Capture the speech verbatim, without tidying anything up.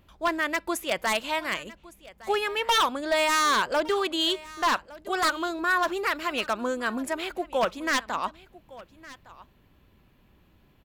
วันนั้นนะกูเสียใจแค่ไหนกูยังไม่บอกมึงเลยอ่ะแล้วดูดิแบบกูรักมึงมากแล้วพี่นัททำอย่างกับมึงอ่ะมึงจะไม่ให้กูโกรธพี่นัทหรอ